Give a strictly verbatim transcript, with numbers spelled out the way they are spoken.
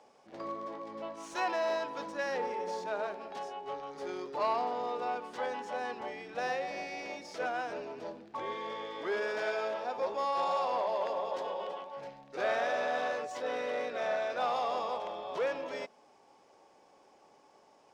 Send invitations to all our friends and relations. We'll have a ball, dancing and all when we